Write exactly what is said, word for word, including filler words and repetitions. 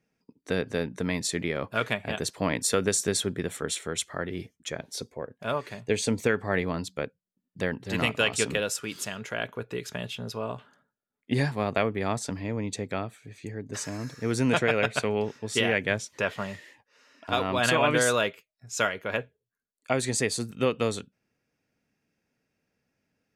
the the the main studio okay, at yeah. this point. So this this would be the first first party Jet support. Oh, okay. There's some third party ones, but they're, they're Do you not think like awesome. You'll get a sweet soundtrack with the expansion as well? Yeah, well, that would be awesome. Hey, when you take off, if you heard the sound, it was in the trailer, so we'll we'll see. Yeah, I guess definitely. Um, uh, and so I wonder, I was, like, sorry, go ahead. I was gonna say, so th- those.